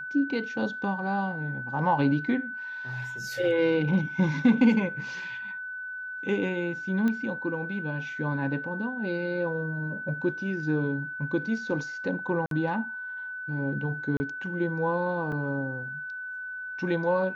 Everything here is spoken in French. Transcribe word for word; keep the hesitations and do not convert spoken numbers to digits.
petit quelque chose par là, euh, vraiment ridicule. Ouais, c'est sûr. Et, et sinon, ici en Colombie, ben, je suis en indépendant et on, on cotise, euh, on cotise sur le système colombien. Euh, donc euh, tous les mois, euh, tous les mois,